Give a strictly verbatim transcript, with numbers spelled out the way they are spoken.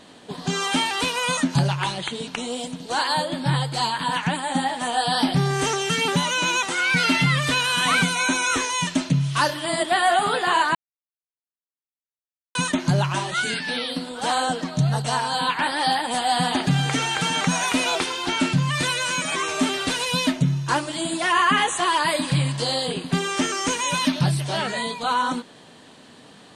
العاشقين والمقاعد حرروا العاشقين والمقاعد أمري يا سيدي حسب النظام